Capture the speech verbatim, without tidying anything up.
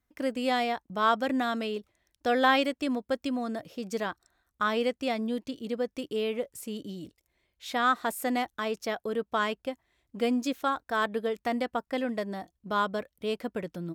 കൃതിയായ ബാബർനാമയിൽ തൊള്ളായിരത്തിമുപ്പത്തിമൂന്ന് ഹിജ്റ (ആയിരത്തിഅഞ്ഞൂറ്റിഇരുപത്തിഏഴ് സി.ഇ) യിൽ ഷാ ഹസ്സന് അയച്ച ഒരു പായ്ക്ക് ഗഞ്ചിഫ കാർഡുകൾ തന്റെ പക്കലുണ്ടെന്ന് ബാബർ രേഖപ്പെടുത്തുന്നു.